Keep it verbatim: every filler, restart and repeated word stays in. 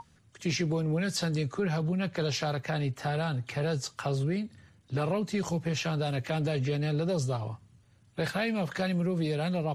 کتیشی بۆ نمونە چەندین کورد هەبوونە کە لە شارەکانی تاران، کەرەج، قەزوین لە ڕەوتی خۆپێشاندانەکاندا گیانیان لەدەست داوە. ڕێکخراوی مافەکانی مرۆڤی ئێران لە